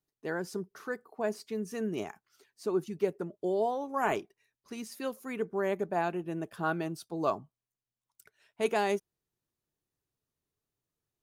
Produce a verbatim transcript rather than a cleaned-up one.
There are some trick questions in there. So if you get them all right, please feel free to brag about it in the comments below. Hey guys.